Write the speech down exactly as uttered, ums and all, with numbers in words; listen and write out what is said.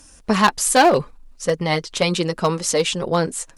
"Perhaps so," said Ned, changing the conversation at once.